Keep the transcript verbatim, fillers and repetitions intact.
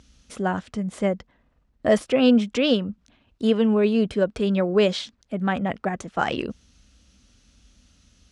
laughed and said, "A strange dream. Even were you to obtain your wish, it might not gratify you."